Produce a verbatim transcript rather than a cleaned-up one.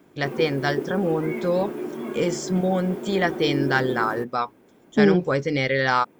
la tenda al tramonto e smonti la tenda all'alba, cioè non Mm, puoi tenere la